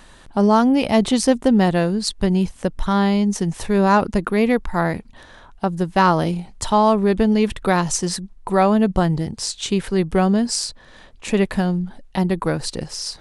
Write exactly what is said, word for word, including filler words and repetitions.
Along the edges of the meadows, beneath the pines, and throughout the greater part of the valley, tall ribbon-leaved grasses grow in abundance, chiefly bromus, triticum, and agrostis.